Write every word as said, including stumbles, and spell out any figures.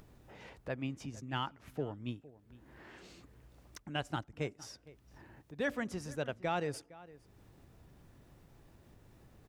that means he's not for me. And that's not the case. The difference is, is that if God is